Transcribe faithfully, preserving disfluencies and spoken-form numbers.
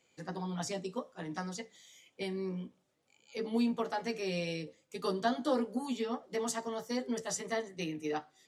se está tomando un asiático, calentándose. Eh, es muy importante que, que con tanto orgullo demos a conocer nuestras señas de identidad.